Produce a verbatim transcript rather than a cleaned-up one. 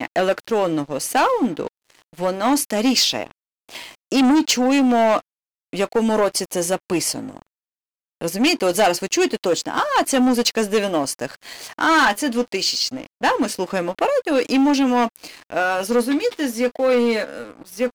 електронного саунду, воно старіше. І ми чуємо, в якому році це записано. Розумієте, от зараз ви чуєте точно, а, це музичка з дев'яностих, а, це двотисячний. Да? Ми слухаємо по радіо і можемо е, зрозуміти, з якої, з, як,